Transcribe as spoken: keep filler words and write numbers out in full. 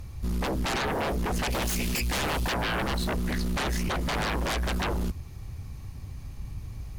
Se clasificaron como subespecies de macaco.